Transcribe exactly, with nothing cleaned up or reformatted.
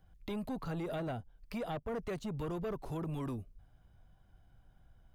टिंकू खाली आला की आपण त्याची बरोबर खोड मोडू.